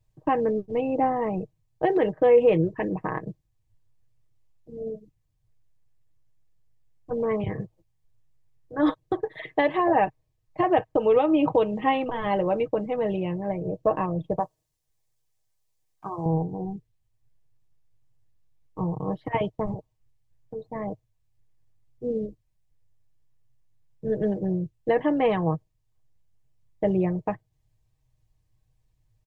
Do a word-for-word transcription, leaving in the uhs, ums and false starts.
ฟันมันไม่ได้เอ้ยเหมือนเคยเห็นผ่านๆอืมทำไมอ่ะเนาะแล้วถ้าแบบถ้าแบบสมมุติว่ามีคนให้มาหรือว่ามีคนให้มาเลี้ยงอะไรอย่างเงี้ยก็เอาใช่ปะอ๋ออ๋อใช่ใช่ใช่ใช่อืมอืมอืมอืมแล้วถ้าแมวอ่ะจะเลี้ยงปะ